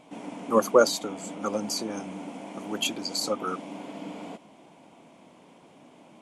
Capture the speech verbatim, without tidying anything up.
northwest of Valenciennes, of which it is a suburb.